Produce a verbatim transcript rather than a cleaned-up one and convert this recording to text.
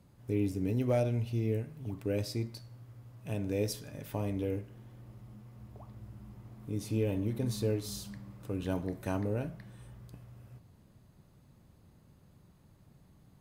There is the menu button here, you press it and the S Finder is here, and you can search, for example, camera.